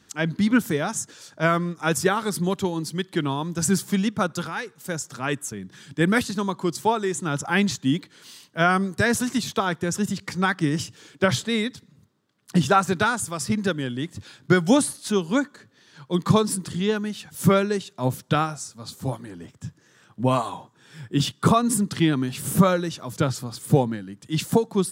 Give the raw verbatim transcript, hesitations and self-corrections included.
einen Bibelvers ähm, als Jahresmotto uns mitgenommen. Das ist Philipper drei, Vers dreizehn. Den möchte ich noch mal kurz vorlesen als Einstieg. Ähm, der ist richtig stark, der ist richtig knackig. Da steht: Ich lasse das, was hinter mir liegt, bewusst zurück und konzentriere mich völlig auf das, was vor mir liegt. Wow. Ich konzentriere mich völlig auf das, was vor mir liegt. Ich fokussiere